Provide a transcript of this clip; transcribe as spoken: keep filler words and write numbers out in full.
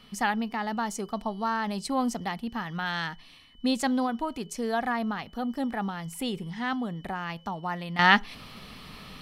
สหรัฐอเมริกาและบราซิลก็พบว่าในช่วงสัปดาห์ที่ผ่านมามีจำนวนผู้ติดเชื้อรายใหม่เพิ่มขึ้นประมาณ สี่ถึงห้าหมื่น รายต่อวันเลยนะ